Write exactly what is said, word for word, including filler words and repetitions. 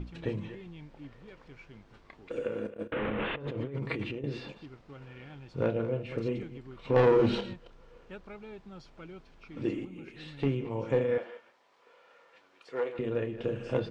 set of linkages that eventually flows the steam or air regulator as